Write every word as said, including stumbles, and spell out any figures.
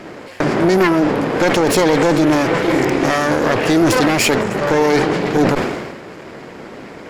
Mi imamo gotovo cijele godine aktivnosti naše koje